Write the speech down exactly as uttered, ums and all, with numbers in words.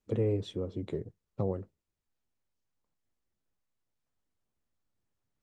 precio, así que está bueno.